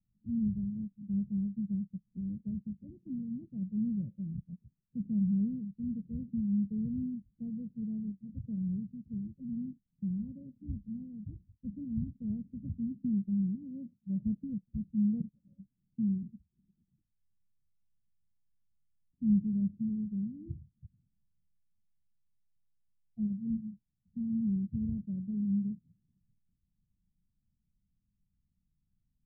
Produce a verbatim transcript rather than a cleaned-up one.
नहीं जाऊँगा, आप बाय कार भी जा सकते हो, कर सकते हो, बट हम लोग ना पैदल ही गए थे वहाँ तक। तो चढ़ाई एकदम बिकॉज़ माउंटेन का वो पूरा वो था, तो चढ़ाई थी थोड़ी, तो हम जा रहे थे इतना ज़्यादा, लेकिन वहाँ पहुँच के जो पीस मिलता है ना, वो बहुत ही अच्छा सुंदर है। हुँ। हाँ जी, वैष्णो देवी गए हैं। पैदल हाँ, हाँ, पूरा पैदल मंदिर